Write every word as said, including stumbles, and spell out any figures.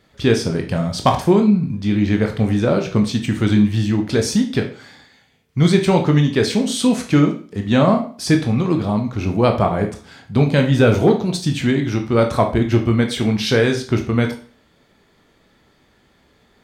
Pièce avec un smartphone dirigé vers ton visage, comme si tu faisais une visio classique. Nous étions en communication, sauf que, eh bien, c'est ton hologramme que je vois apparaître. Donc un visage reconstitué que je peux attraper, que je peux mettre sur une chaise, que je peux mettre